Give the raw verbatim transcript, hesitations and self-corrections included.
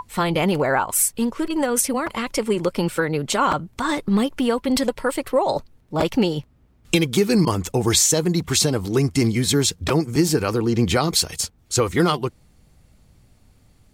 find anywhere else, including those who aren't actively looking for a new job, but might be open to the perfect role, like me. In a given month, over seventy percent of LinkedIn users don't visit other leading job sites. So if you're not looking...